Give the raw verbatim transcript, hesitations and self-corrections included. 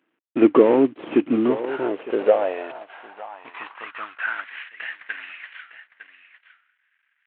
The gods did not have desires because they don't have destinies.